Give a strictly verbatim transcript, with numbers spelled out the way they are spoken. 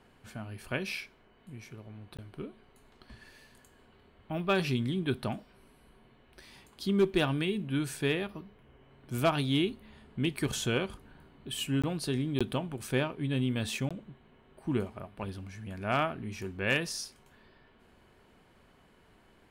Je fais un refresh. Et je vais le remonter un peu. En bas, j'ai une ligne de temps qui me permet de faire varier mes curseurs le long de cette ligne de temps pour faire une animation couleur. Alors par exemple, je viens là, lui je le baisse.